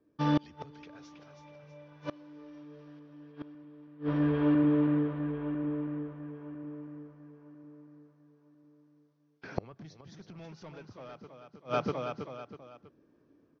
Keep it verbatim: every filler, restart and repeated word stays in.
Puisque tout le monde semble être à peu, à peu, à peu, à peu, à peu, à peu.